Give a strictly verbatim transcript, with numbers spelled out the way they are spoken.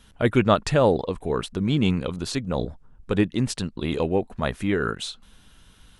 I could not tell, of course, the meaning of the signal, but it instantly awoke my fears.